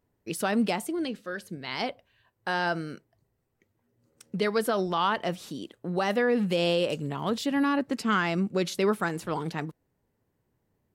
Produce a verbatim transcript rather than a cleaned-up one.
So I'm guessing when they first met, um, there was a lot of heat. Whether they acknowledged it or not at the time, which they were friends for a long time,